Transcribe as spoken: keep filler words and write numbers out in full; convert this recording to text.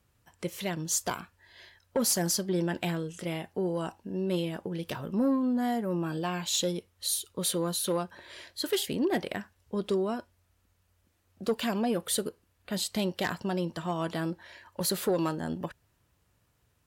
det främsta. Och sen så blir man äldre och med olika hormoner och man lär sig och så, så, så försvinner det. Och då, då kan man ju också kanske tänka att man inte har den och så får man den bort.